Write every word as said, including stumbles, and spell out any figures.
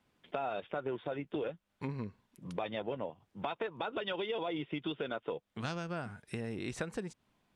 Ez da deusa ditu, eh? Mm-hmm. Baina, bueno, bat, bat baino gehiago bai zituzen atzo. Ba, ba, ba, e, izan zen